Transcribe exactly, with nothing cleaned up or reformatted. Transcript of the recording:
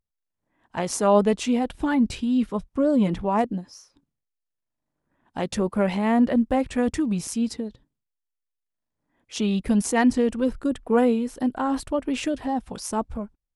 I saw that she had fine teeth of brilliant whiteness. I took her hand and begged her to be seated. She consented with good grace and asked what we should have for supper,